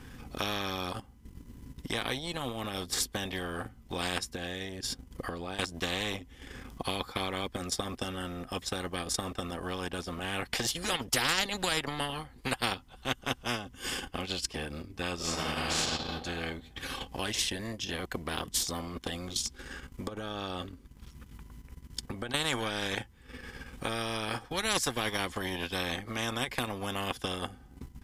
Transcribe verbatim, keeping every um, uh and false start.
Uh, yeah, you don't want to spend your last days or last day all caught up in something and upset about something that really doesn't matter, because you're going to die anyway tomorrow. No. I'm just kidding. That's uh, a joke. I shouldn't joke about some things. But, uh, but anyway, uh, what else have I got for you today? Man, that kind of went off the